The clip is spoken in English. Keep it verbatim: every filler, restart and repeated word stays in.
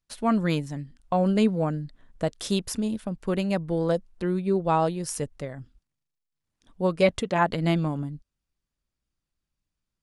Just one reason, only one, that keeps me from putting a bullet through you while you sit there. We'll get to that in a moment.